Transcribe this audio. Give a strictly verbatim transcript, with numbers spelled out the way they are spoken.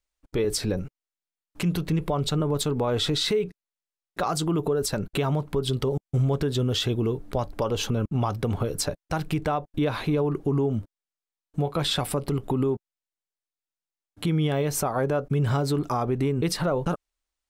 পেয়েছিলেন, কিন্তু তিনি পঞ্চান্ন বছর বয়সে সেই কাজগুলো করেছেন, কিয়ামত পর্যন্ত উম্মতের জন্য সেগুলো পথ প্রদর্শনের মাধ্যম হয়েছে। তার কিতাব ইয়াহিয়াউল উলুম, মুকাশশাফাতুল কুলুব, কিমিয়ায়ে সায়েদাত, মিনহাজুল আবেদিন, এছাড়াও তার